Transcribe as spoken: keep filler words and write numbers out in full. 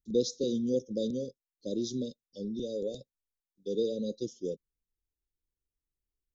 beste inork baino karisma handiagoa bereganatu zuen.